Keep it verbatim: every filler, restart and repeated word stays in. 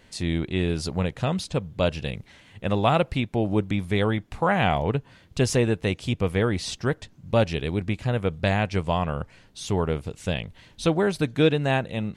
to is when it comes to budgeting. And a lot of people would be very proud to say that they keep a very strict budget. It would be kind of a badge of honor sort of thing. So where's the good in that, and